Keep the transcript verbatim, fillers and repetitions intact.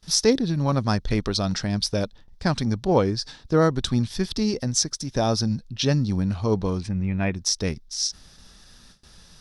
stated in one of my papers on tramps that, counting the boys, there are between fifty and sixty thousand genuine hobos in the United States.